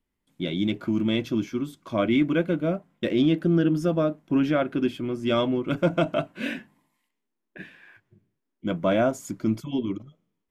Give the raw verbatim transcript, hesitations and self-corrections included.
Ya yine kıvırmaya çalışıyoruz. Kariyeyi bırak aga. Ya en yakınlarımıza bak. Proje arkadaşımız Yağmur. Ya bayağı sıkıntı olurdu.